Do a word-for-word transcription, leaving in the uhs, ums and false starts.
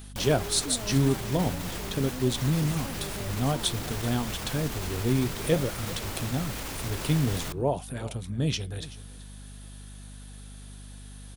Jousts dured long, till it was near night, for the knights of the Round Table relieved ever unto King Arthur, for the king was wroth out of measure that